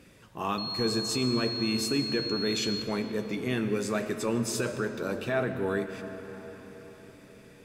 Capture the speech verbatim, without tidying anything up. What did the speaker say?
Uh, because it seemed like the sleep deprivation point at the end was like its own separate uh, category.